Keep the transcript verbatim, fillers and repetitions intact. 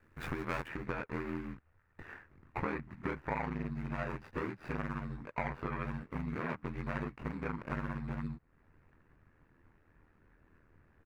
So we've actually got a quite good following in the United States and also in, in Europe, in the United Kingdom, and in